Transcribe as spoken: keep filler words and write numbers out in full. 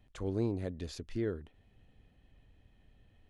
Tolene had disappeared.